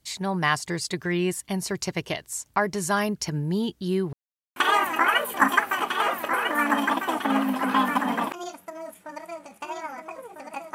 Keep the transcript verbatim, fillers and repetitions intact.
National master's degrees and certificates are designed to meet you.